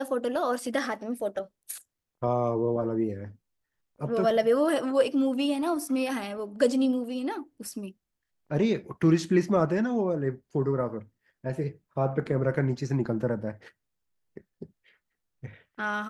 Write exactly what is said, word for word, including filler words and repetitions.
Photo लो और सीधा हाथ में फोटो। हाँ वो वाला भी है। अब वो तो वाला भी वो है, वो एक मूवी है ना उसमें है, वो गजनी मूवी है ना उसमें। अरे टूरिस्ट प्लेस में आते हैं ना वो वाले फोटोग्राफर, ऐसे हाथ पे कैमरा का नीचे से निकलता रहता है। हाँ